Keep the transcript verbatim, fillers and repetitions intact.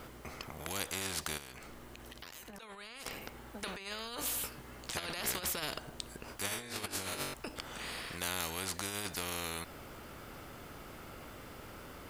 What is good? The rent, the bills. So that's what's up. That is what's up. Nah, what's good? The